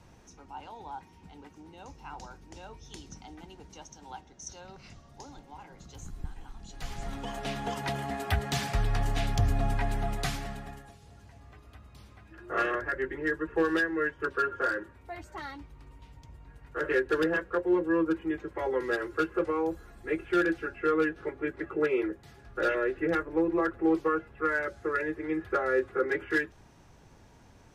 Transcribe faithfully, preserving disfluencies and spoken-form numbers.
For Biola, and with no power, no heat, and many with just an electric stove, boiling water is just not an option. Uh, have you been here before, ma'am, or is it your first time? First time. Okay, so we have a couple of rules that you need to follow, ma'am. First of all, make sure that your trailer is completely clean. Uh, if you have load locks, load bar straps, or anything inside, so make sure it's